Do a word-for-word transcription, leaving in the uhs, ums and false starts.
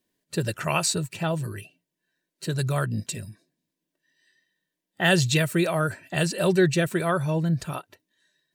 to the cross of Calvary, to the garden tomb. As Jeffrey R. as Elder Jeffrey R. Holden taught,